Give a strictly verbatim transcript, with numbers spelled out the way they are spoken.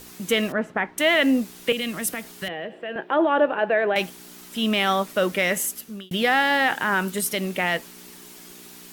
didn't respect it, and they didn't respect this. And a lot of other like female focused media um, just didn't get